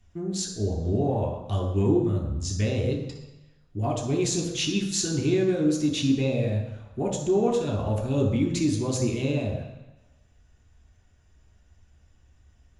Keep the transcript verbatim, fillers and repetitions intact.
Or more, a woman's bed. What race of chiefs and heroes did she bear? What daughter of her beauties was the heir?